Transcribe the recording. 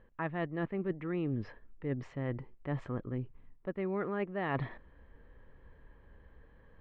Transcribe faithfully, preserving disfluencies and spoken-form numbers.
"I've had nothing but dreams," Bibbs said, desolately, "but they weren't like that."